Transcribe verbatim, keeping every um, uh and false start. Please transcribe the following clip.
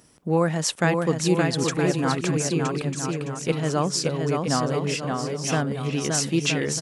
War has frightful beauties which we have not conceived. It has also, we acknowledge, some hideous features